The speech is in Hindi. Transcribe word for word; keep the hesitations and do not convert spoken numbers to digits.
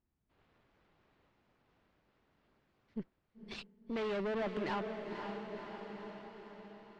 नहीं, अगर अपने आप